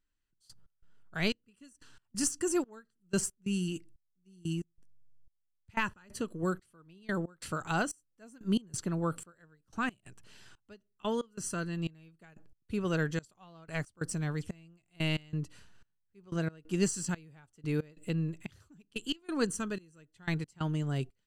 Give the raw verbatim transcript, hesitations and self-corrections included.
right? Because just because it worked, this the the path I took worked for me or worked for us doesn't mean it's going to work for every client. But all of a sudden, you know, you've got people that are just all out experts in everything, and people that are like, this is how you have to do it. And like, even when somebody's like trying to tell me like,